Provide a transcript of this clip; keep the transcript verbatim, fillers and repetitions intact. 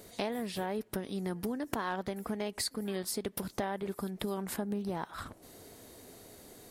Ella schai per ina buna part en connex cun il sedapurtar dil contuorn familiar.